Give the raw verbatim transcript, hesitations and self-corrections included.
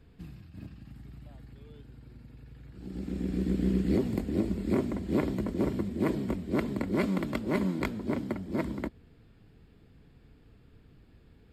Tá doido.